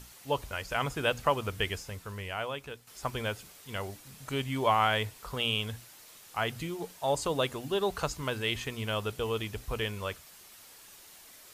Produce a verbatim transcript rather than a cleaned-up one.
look nice. Honestly, that's probably the biggest thing for me. I like it, something that's, you know, good U I, clean. I do also like a little customization, you know, the ability to put in like